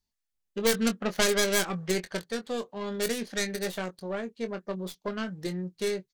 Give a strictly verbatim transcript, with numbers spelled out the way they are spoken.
जब मैं अपना प्रोफाइल वगैरह अपडेट करते हैं तो अ, मेरे ही फ्रेंड के साथ हुआ है कि मतलब उसको ना दिन के